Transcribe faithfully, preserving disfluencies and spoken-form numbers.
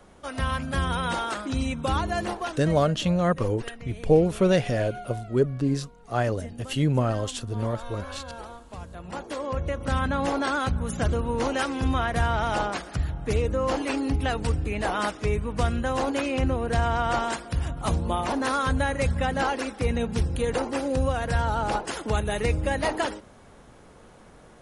Then launching our boat, we pulled for the head of Whidbey's Island, a few miles to the northwest. అమ్మా నాన్న రెక్కలాడితేనే బుక్కెడు బూవరా వాళ్ళ రెక్కల